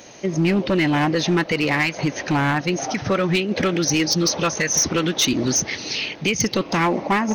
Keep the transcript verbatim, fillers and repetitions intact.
dez mil toneladas de materiais recicláveis que foram reintroduzidos nos processos produtivos. Desse total, quase